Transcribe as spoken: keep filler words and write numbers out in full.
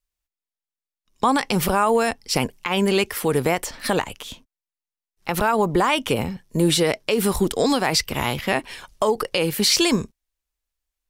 Mannen en vrouwen zijn eindelijk voor de wet gelijk. En vrouwen blijken, nu ze even goed onderwijs krijgen, ook even slim.